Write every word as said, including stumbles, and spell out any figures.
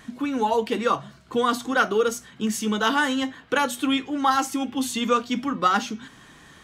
Queen Walk ali, ó, com as curadoras em cima da rainha, pra destruir o máximo possível aqui por baixo.